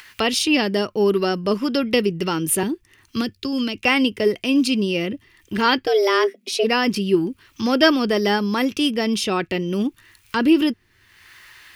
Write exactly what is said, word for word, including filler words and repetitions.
ಪರ್ಷಿಯಾದ ಓರ್ವ ಬಹುದೊಡ್ಡ ವಿದ್ವಾಂಸ ಮತ್ತು mechanical engineer Fathullah ಶಿರಾಝಿಯು ಮೊದಮೊದಲ multi-gun shot ಅನ್ನು ಅಭಿವೃದ್ಧಿಪಡಿಸಿದನು.